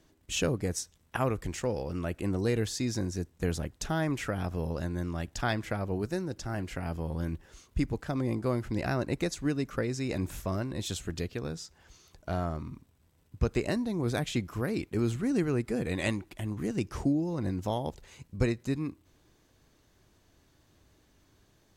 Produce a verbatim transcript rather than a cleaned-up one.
show gets out of control. And like in the later seasons, it, there's like time travel and then like time travel within the time travel and people coming and going from the island. It gets really crazy and fun. It's just ridiculous. Um, but the ending was actually great. It was really, really good and, and, and really cool and involved, but it didn't,